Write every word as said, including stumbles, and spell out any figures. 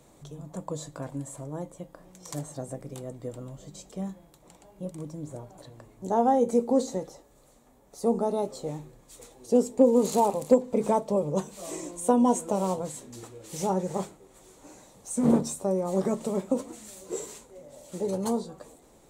Вот такой шикарный салатик. Сейчас разогрею отбивнушечки и будем завтракать. Давай иди кушать. Все горячее. Все с пылу с жару. Только приготовила. Сама старалась. Жарила. Всю ночь стояла, готовила. Бери ножик.